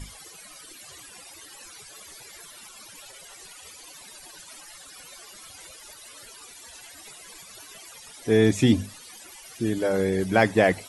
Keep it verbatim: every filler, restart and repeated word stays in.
Eh, sí, sí, la de Blackjack.